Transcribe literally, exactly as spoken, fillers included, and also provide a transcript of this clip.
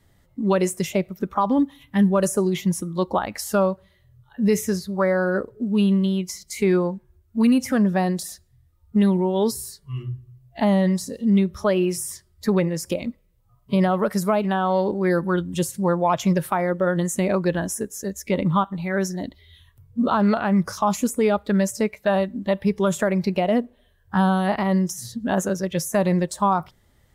what is the shape of the problem and what a solution should look like. So this is where we need to we need to invent new rules mm. and new plays to win this game. You know, because right now we're we're just we're watching the fire burn and say, oh goodness, it's it's getting hot in here, isn't it? I'm I'm cautiously optimistic that that people are starting to get it. Uh, and as as I just said in the talk,